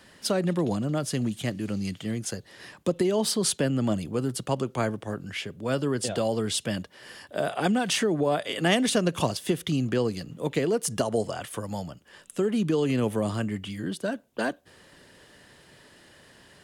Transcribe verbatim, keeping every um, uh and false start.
side, number one. I'm not saying we can't do it on the engineering side, but they also spend the money, whether it's a public-private partnership, whether it's yeah. dollars spent. Uh, I'm not sure why, and I understand the cost, fifteen billion dollars. Okay, let's double that for a moment. thirty billion dollars over one hundred years, that that